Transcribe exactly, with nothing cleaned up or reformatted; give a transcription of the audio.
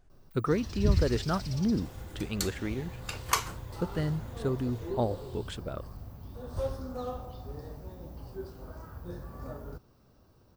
A great deal that is not new to English readers, but then so do all books about.